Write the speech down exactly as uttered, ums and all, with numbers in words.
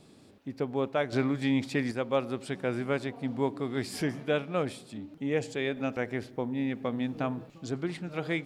I to było tak, że ludzie nie chcieli za bardzo przekazywać, jak nie było kogoś z Solidarności. I jeszcze jedno takie wspomnienie, pamiętam, że byliśmy trochę